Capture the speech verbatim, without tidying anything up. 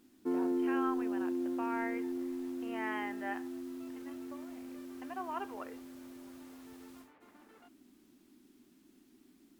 downtown. We went out to the bars, and uh, I met boys. I met a lot of boys.